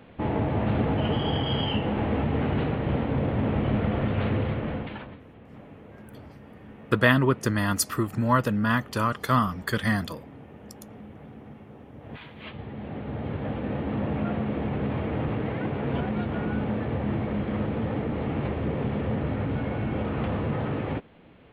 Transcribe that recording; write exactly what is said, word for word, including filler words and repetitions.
The bandwidth demands proved more than Mac dot com could handle.